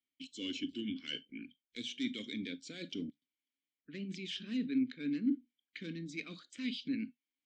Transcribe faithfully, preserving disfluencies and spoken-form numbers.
Nicht solche Dummheiten. Es steht doch in der Zeitung. Wenn Sie schreiben können, können Sie auch zeichnen.